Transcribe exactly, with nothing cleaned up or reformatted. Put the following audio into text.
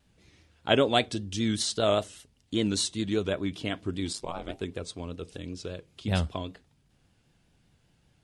I don't like to do stuff in the studio that we can't produce live. I think that's one of the things that keeps yeah. punk.